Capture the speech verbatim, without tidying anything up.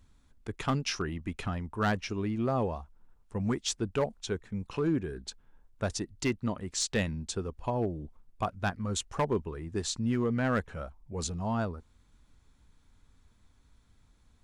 The country became gradually lower, from which the doctor concluded that it did not extend to the pole, but that most probably this new America was an island.